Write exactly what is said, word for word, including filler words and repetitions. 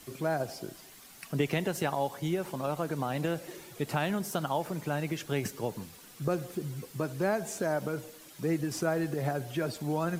classes. Und ihr kennt das ja auch hier von eurer Gemeinde. Wir teilen uns dann auf in kleine Gesprächsgruppen. But, but that Sabbath, they decided to have just one